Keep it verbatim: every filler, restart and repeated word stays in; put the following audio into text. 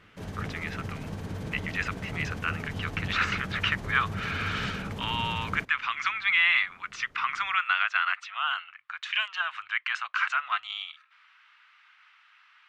그 중에서도 네, 유재석 팀에 있었다는 걸 기억해 주셨으면 좋겠고요. 어, 그때 방송 중에 뭐 즉 방송으로는 나가지 않았지만 그 출연자 분들께서 가장 많이